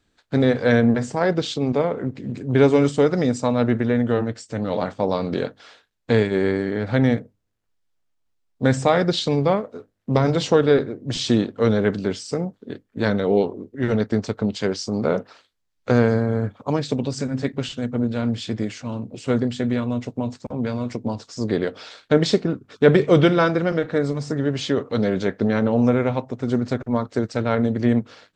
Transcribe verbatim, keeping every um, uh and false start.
Hani e, mesai dışında g- biraz önce söyledim ya, insanlar birbirlerini görmek istemiyorlar falan diye. E, hani mesai dışında bence şöyle bir şey önerebilirsin. Yani o yönettiğin takım içerisinde. Ee, ama işte bu da senin tek başına yapabileceğin bir şey değil. Şu an söylediğim şey bir yandan çok mantıklı ama bir yandan çok mantıksız geliyor. Yani bir şekilde ya bir ödüllendirme mekanizması gibi bir şey önerecektim. Yani onları rahatlatıcı bir takım aktiviteler, ne bileyim,